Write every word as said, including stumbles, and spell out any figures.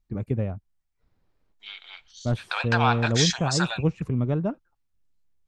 تبقى كده يعني. م- م. بس طب انت ما آه، لو عندكش انت عايز مثلا. تخش في المجال ده،